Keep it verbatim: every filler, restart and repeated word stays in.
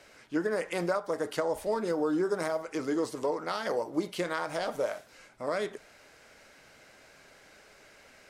You're going to end up like a California where you're going to have illegals to vote in Iowa. We cannot have that. All right?